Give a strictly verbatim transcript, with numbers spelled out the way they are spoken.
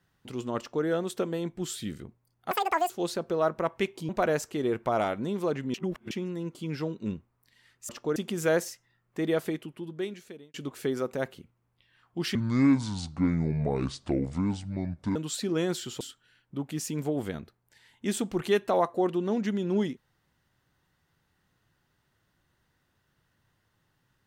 contra os norte-coreanos também é impossível. A saída talvez fosse apelar para Pequim, não parece querer parar nem Vladimir Putin nem Kim Jong-un. Se quisesse, teria feito tudo bem diferente do que fez até aqui. Os chineses ganham mais, talvez mantendo silêncio do que se envolvendo. Isso porque tal acordo não diminui